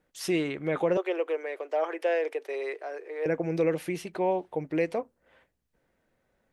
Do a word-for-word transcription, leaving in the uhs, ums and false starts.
Sí, me acuerdo que lo que me contabas ahorita del que te a- era como un dolor físico completo.